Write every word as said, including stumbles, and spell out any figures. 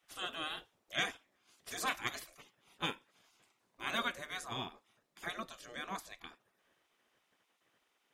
투자줘요? 예, 주사 알겠습니다. 응. 만약을 대비해서 파일럿도 준비해놓았으니까